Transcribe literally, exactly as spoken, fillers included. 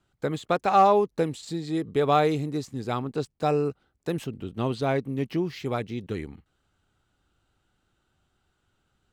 تٔمِس پتہٕ آو تٔمۍ سٕنٛزِ بیواے ہِنٛدِس نظامتس تل تٔمۍ سُنٛد نوزائیدٕ نیٚچُو شیواجی دویم۔